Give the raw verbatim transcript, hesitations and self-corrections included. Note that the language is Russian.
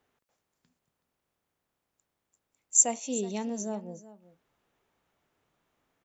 софия я назову